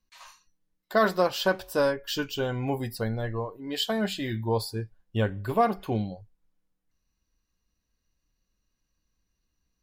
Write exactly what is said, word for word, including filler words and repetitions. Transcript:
Każda szepce, krzyczy, mówi co innego i mieszają się ich głosy, jak gwar tłumu.